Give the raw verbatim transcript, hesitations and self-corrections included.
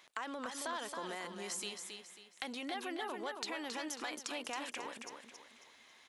I'm a methodical man, you see, and you never know what turn events might take afterward.